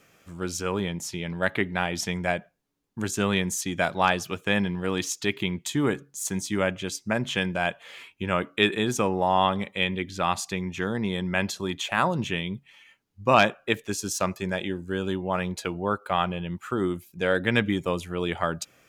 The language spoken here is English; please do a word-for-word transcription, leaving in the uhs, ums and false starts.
resiliency and recognizing that resiliency that lies within and really sticking to it, since you had just mentioned that, you know, it is a long and exhausting journey and mentally challenging. But if this is something that you're really wanting to work on and improve, there are going to be those really hard times.